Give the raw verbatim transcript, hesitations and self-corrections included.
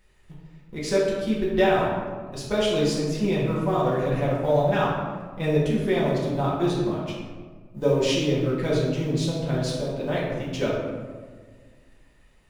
except to keep it down, especially since he and her father had had a falling out, and the two families did not visit much, though she and her cousin June sometimes spent the night with each other.